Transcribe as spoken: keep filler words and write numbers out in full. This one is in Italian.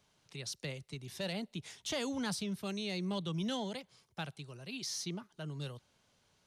aspetti differenti. C'è una sinfonia in modo minore, particolarissima, la numero